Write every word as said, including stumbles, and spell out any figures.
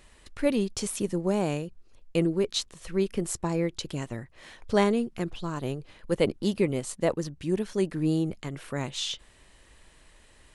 It's pretty to see the way in which the three conspired together, planning and plotting with an eagerness that was beautifully green and fresh.